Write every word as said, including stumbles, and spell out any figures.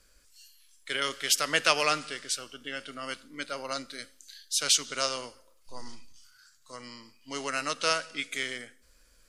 Creo que esta meta volante, que es auténticamente una meta volante, se ha superado con, con muy buena nota y que